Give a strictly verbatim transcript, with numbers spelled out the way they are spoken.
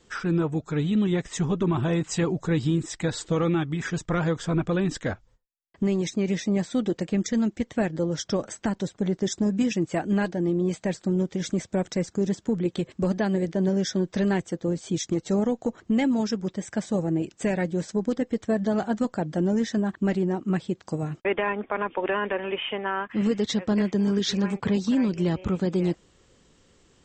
Шина в Україну, як цього домагається українська сторона. Більше з Праги Оксана Пеленська. Нинішнє рішення суду таким чином підтвердило, що статус політичного біженця, наданий Міністерством внутрішніх справ Чеської Республіки Богданові Данилишину тринадцятого січня цього року, не може бути скасований. Це Радіо Свобода підтвердила адвокат Данилишина Маріна Махіткова. Видача пана Данилишина в Україну для проведення